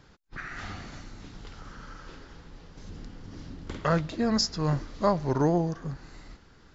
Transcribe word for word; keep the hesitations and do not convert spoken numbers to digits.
агентство аврора